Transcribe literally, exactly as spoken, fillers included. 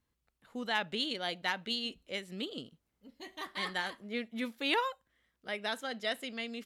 who that be. Like, that be is me. And that, you, you feel? Like, that's what Jesse made me